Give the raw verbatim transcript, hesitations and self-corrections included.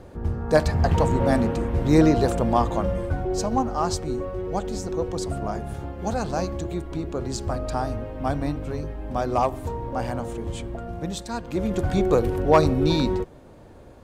That act of humanity really left a mark on me. Someone asked me, what is the purpose of life? What I like to give people is my time, my mentoring, my love, my hand of friendship. When you start giving to people who are in need,